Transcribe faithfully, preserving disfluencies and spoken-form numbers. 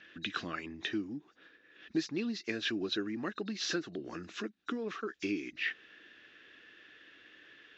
Decline two. Miss Neely's answer was a remarkably sensible one for a girl of her age.